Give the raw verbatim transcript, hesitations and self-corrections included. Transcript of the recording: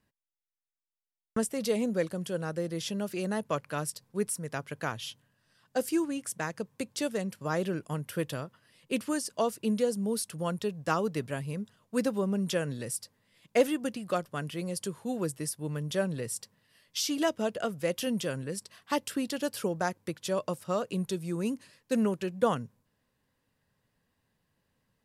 Namaste, Jai Hind. Welcome to another edition of A N I Podcast with Smita Prakash. A few weeks back, a picture went viral on Twitter. It was of India's most wanted Dawood Ibrahim with a woman journalist. Everybody got wondering as to who was this woman journalist. Sheila Bhatt, a veteran journalist, had tweeted a throwback picture of her interviewing the noted Don.